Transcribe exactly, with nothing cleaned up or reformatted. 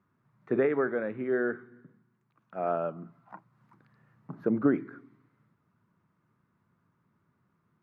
Today we're going to hear um, some Greek.